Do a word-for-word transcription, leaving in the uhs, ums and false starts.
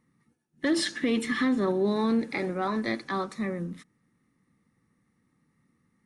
This crater has a worn and rounded outer rim.